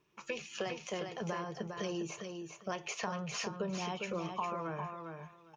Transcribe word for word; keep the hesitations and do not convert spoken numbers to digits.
reflected about a place like some supernatural horror.